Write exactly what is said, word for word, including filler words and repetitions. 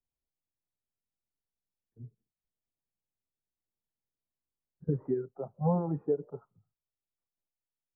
Es cierto, muy, muy cierto.